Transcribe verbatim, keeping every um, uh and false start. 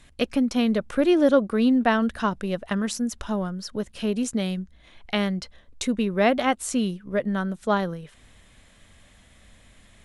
It contained a pretty little green-bound copy of Emerson's poems with Katie's name and "To be read at sea" written on the flyleaf.